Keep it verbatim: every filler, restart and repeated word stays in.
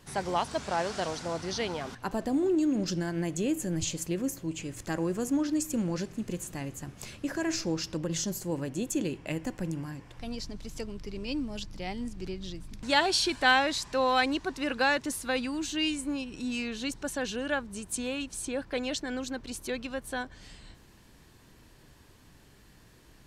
согласно правил дорожного движения. А потому не нужно надеяться на счастливый случай. Второй возможности может не представиться. И хорошо, что большинство водителей это понимают. Конечно, пристегнутый ремень может реально сберечь жизнь. Я считаю, что они подвергают и свою жизнь, и жизнь пассажиров, детей. Всех, конечно, нужно пристегиваться.